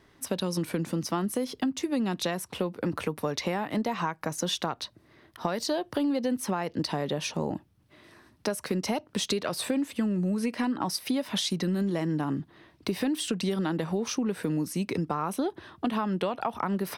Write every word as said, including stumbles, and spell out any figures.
zweitausendfünfundzwanzig im Tübinger Jazzclub im Club Voltaire in der Haaggasse statt. Heute bringen wir den zweiten Teil der Show. Das Quintett besteht aus fünf jungen Musikern aus vier verschiedenen Ländern. Die fünf studieren an der Hochschule für Musik in Basel und haben dort auch angefangen,